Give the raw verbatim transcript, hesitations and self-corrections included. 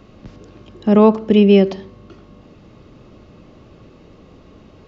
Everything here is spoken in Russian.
рок привет